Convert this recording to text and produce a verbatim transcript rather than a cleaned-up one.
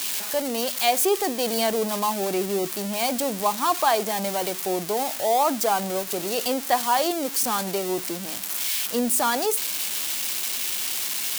में ऐसी तब्दीलियां रूनुमा हो रही होती हैं जो वहाँ पाए जाने वाले पौधों और जानवरों के लिए इंतहाई नुकसानदेह होती हैं। इंसानी